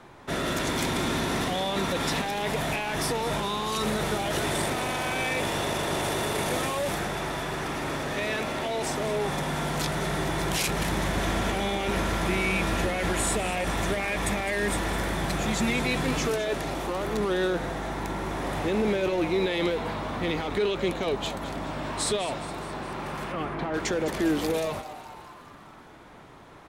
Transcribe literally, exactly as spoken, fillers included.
on the tag axle on the driver's side. There we go. And also on the driver's side drive tires. She's knee deep in tread, front and rear, in the middle, you name it. Anyhow, good looking coach. So, uh, tire tread up here as well.